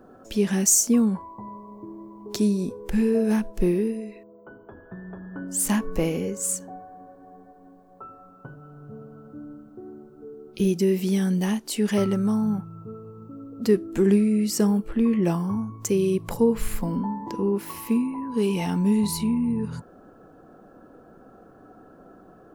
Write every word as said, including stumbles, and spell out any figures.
respiration qui peu à peu s'apaise et devient naturellement de plus en plus lente et profonde au fur et à mesure